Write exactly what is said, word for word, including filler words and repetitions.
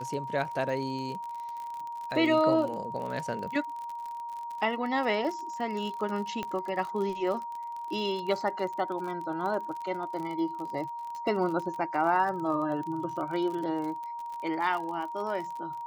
siempre va a estar ahí, ahí Pero como, como amenazando. yo alguna vez salí con un chico que era judío y yo saqué este argumento, ¿no? De por qué no tener hijos, de es que el mundo se está acabando, el mundo es horrible, el agua, todo esto.